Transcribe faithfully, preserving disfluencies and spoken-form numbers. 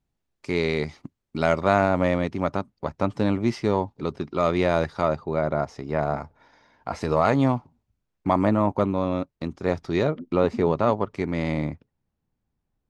que la verdad me metí mata- bastante en el vicio. Lo, te- lo había dejado de jugar hace ya, hace dos años, más o menos cuando entré a estudiar, lo dejé botado porque me,